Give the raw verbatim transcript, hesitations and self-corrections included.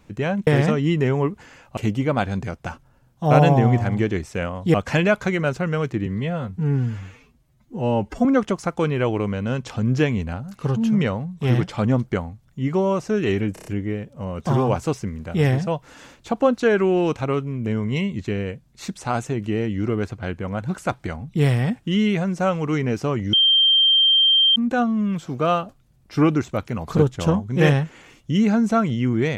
대한 그래서 예. 이 내용을 계기가 마련되었다라는 어. 내용이 담겨져 있어요. 예. 간략하게만 설명을 드리면 음. 어, 폭력적 사건이라고 그러면은 전쟁이나 그렇죠. 혁명 그리고 예. 전염병 이것을 예를 들게 어, 들어왔었습니다. 어. 예. 그래서 첫 번째로 다룬 내용이 이제 십사 세기에 유럽에서 발병한 흑사병. 예. 이 현상으로 인해서 유... 상당수가 줄어들 수밖에 없었죠. 그렇죠. 근데 예. 이 현상 이후에